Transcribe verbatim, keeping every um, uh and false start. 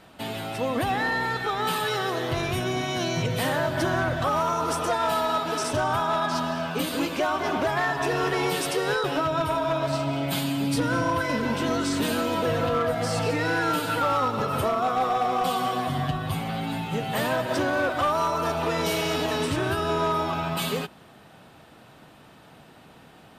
Forever you and me. After all the stop and starts, if we coming back to these two hearts, two angels who been rescued from the fall. And after all that we've been through,